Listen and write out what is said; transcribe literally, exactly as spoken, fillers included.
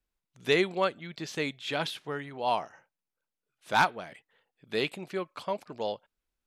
They want you to stay just where you are. That way, they can feel comfortable